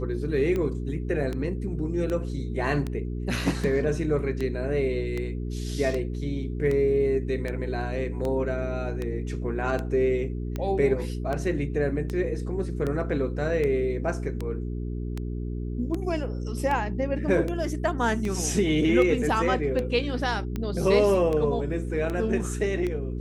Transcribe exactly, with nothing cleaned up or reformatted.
Por eso le digo, es literalmente un buñuelo gigante. Usted verá si lo rellena de, de arequipe, de mermelada de mora, de chocolate. Oh, pero, parce, literalmente es como si fuera una pelota de básquetbol. Un buñuelo, o sea, de verdad un buñuelo de ese tamaño. Sí, lo pensaba más pequeño, o sea, no, no sé. Si como... No, le estoy hablando uh. en serio.